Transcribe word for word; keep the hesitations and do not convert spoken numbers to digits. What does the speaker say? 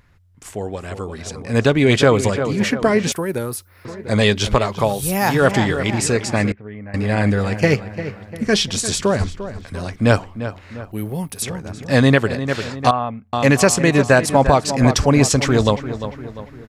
for whatever reason. And the W H O was like, you should probably destroy those. And they had just put out calls yeah. year after year, eighty-six, ninety-three, ninety-nine. They're like, hey, you guys should just destroy them. And they're like, no, no, we won't destroy them. And they never did. Um, and it's estimated that smallpox in the twentieth century alone